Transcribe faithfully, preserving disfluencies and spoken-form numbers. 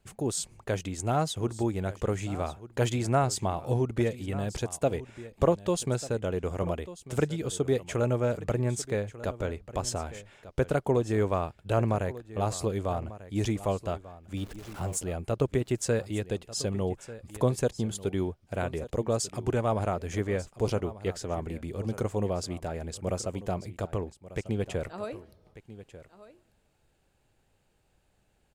vkus. Každý z nás hudbu jinak prožívá. Každý z nás má o hudbě jiné představy. Proto jsme se dali dohromady. Tvrdí o sobě členové brněnské kapely Pasáž. Petra Kolodějová, Dan Marek, László Iván, Jiří Falta, Vít Hanslian. Tato pětice je teď se mnou v koncertním studiu Rádia Proglas a bude vám hrát živě v pořadu, jak se vám líbí. Od mikrofonu vás vítá Janis Moras a vítám i kapelu. Pěkný večer. Ahoj. Pěkný večer. Ahoj.